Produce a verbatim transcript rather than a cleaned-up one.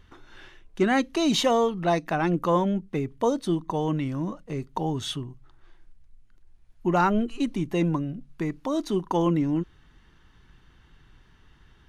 今仔继续来甲咱讲白宝珠姑娘的故事。有人一直在问白宝珠姑娘